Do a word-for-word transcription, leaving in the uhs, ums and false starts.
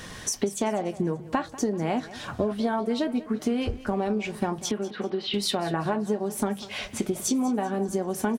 spécial avec nos partenaires. On vient déjà d'écouter, quand même, je fais un petit retour dessus sur la RAM zéro cinq. C'était Simon de la RAM zéro cinq